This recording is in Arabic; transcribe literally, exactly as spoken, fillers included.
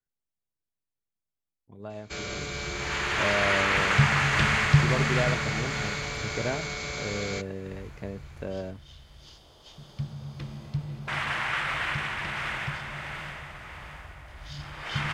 والله ايام حلوه قوي. آه في برضه لعبه كمان انا كنت فاكرها. آه كانت آه